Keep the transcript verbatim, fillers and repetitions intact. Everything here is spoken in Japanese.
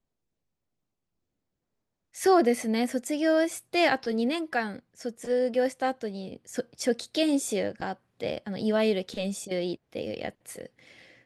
そうですね。卒業して、あとにねんかん卒業した後に、そ、初期研修があって、あの、いわゆる研修医っていうやつ。